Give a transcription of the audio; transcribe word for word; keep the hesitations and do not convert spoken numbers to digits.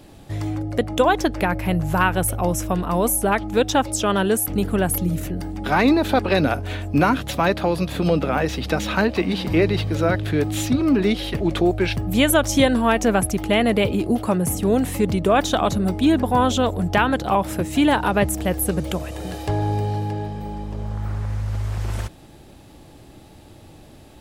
Bedeutet gar kein wahres Aus vom Aus, sagt Wirtschaftsjournalist Nikolaus Liefen. Reine Verbrenner nach zweitausendfünfunddreißig, das halte ich ehrlich gesagt für ziemlich utopisch. Wir sortieren heute, was die Pläne der E U-Kommission für die deutsche Automobilbranche und damit auch für viele Arbeitsplätze bedeuten.